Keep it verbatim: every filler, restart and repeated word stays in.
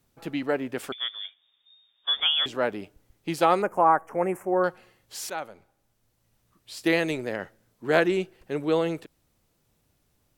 to be ready to forgive. He's ready. He's on the clock twenty-four seven, standing there, ready and willing to.